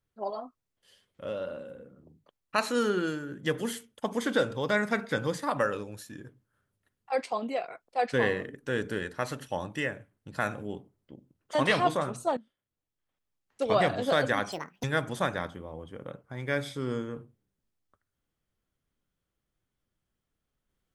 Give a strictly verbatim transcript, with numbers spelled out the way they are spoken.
好了，呃，它是也不是它不是枕头，但是它是枕头下边儿的东西。它是床垫儿，它是对床，对对，它是床垫。你看我床垫不但它不算，算，对，床垫不算家具，应该不算家具吧？我觉得它应该是